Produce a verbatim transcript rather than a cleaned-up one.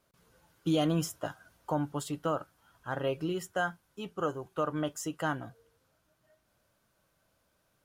Pianista, compositor, arreglista y productor mexicano.